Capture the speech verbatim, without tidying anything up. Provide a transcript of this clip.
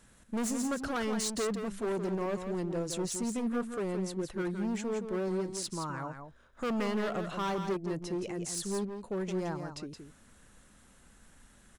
Missus McLean stood before the north windows, receiving her friends with her usual brilliant smile, her manner of high dignity and sweet cordiality.